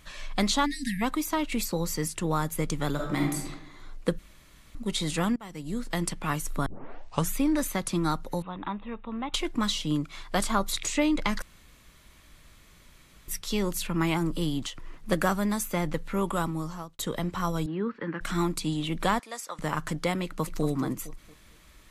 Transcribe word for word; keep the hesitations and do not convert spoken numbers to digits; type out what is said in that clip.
and channel the requisite resources towards their development. The which is run by the Youth Enterprise Fund, has seen the setting up of an anthropometric machine that helps trained ex skills from a young age. The governor said the program will help to empower youth in the county regardless of their academic performance.